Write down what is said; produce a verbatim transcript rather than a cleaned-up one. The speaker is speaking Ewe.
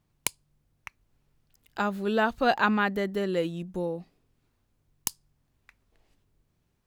Avu la ƒe amadede le yibɔ.